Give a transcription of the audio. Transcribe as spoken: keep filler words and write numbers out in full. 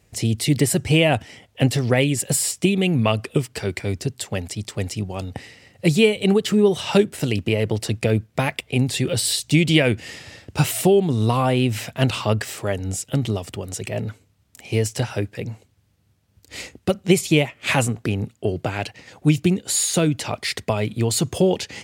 to disappear and to raise a steaming mug of cocoa to twenty twenty-one, a year in which we will hopefully be able to go back into a studio, perform live and hug friends and loved ones again. Here's to hoping. But this year hasn't been all bad. We've been so touched by your support,